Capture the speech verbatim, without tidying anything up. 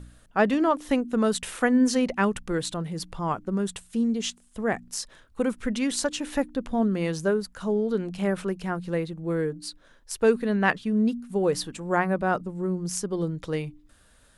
I do not think the most frenzied outburst on his part, the most fiendish threats, could have produced such effect upon me as those cold and carefully calculated words, spoken in that unique voice which rang about the room sibilantly.